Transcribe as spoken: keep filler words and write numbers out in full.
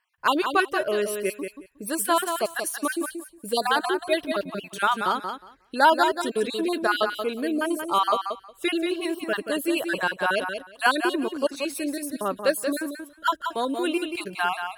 اَمہِ پتہٕ ٲسۍ تِم زٕ ساس سَتس منٛز زبانن پٮ۪ٹھ مبنی ڈرامہ لاگا چُنری میں داغ فلمہِ منٛز آو فلمہِ ہٕنٛز مرکزی اداکار رانی مکھرجی سٕنٛدِس محبتس منٛز اکھ معموٗلی کِردار